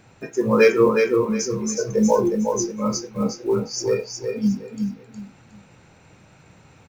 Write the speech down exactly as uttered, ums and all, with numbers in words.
Este modelo, modelo, modelo, modelo, de modo, de modo, se conoce como Web Service.